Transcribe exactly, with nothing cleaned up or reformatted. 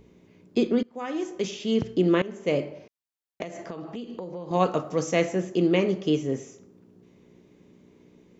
It requires a shift in mindset as complete overhaul of processes in many cases.